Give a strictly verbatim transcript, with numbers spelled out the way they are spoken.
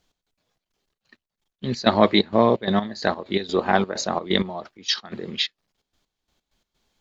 این سحابیها به نام سحابی زحل و سحابی مارپیچ خوانده میشه.